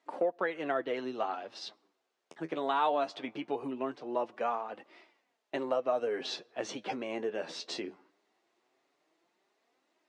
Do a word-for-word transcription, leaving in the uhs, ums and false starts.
incorporate in our daily lives that can allow us to be people who learn to love God and love others as he commanded us to.